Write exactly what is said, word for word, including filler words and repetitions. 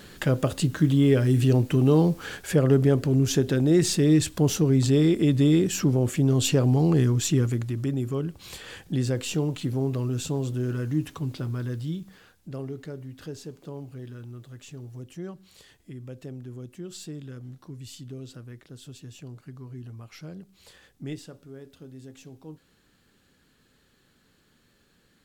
cas particulier à Évian-Thonon, faire le bien pour nous cette année, c'est sponsoriser, aider, souvent financièrement et aussi avec des bénévoles, les actions qui vont dans le sens de la lutte contre la maladie. Dans le cas du treize septembre et la, notre action voiture et baptême de voiture, c'est la mucoviscidose avec l'association Grégory Le Marchal, mais ça peut être des actions contre